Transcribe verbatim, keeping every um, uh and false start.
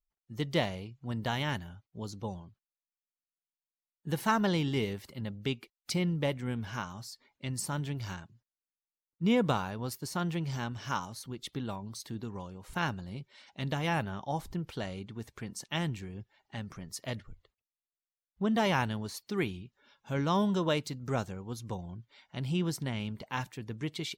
the day when Diana was born. The family lived in a big ten-bedroom house in Sandringham. Nearby was the Sandringham house, which belongs to the royal family, and Diana often played with Prince Andrew and Prince Edward. When Diana was three, her long-awaited brother was born, and he was named after the British